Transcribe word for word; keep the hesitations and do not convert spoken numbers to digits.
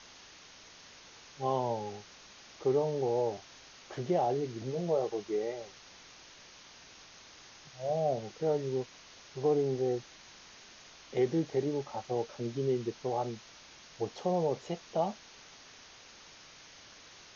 어, 그런 거, 그게 아직 있는 거야, 거기에. 어, 그래가지고, 그걸 이제 애들 데리고 가서 간 김에 이제 또 한 오천 원어치 했다?